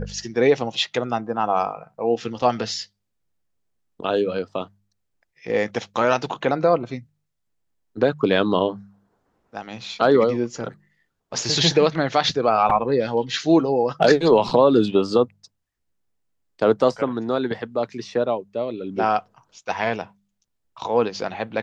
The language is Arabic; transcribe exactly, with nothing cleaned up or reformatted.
في اسكندريه، فما فيش الكلام ده عندنا، على هو في المطاعم بس. ايوه ايوه فاهم. إيه، انت في القاهره عندكم الكلام ده ولا فين؟ باكل يا عم اه. لا ماشي، دي ايوه ايوه. جديده تسرق. اصل السوشي دوت ما ينفعش تبقى على العربيه، هو مش فول هو. ايوه خالص بالظبط. طب انت اصلا من النوع اللي بيحب اكل الشارع وبتاع ولا البيت؟ لا استحاله خالص، انا احب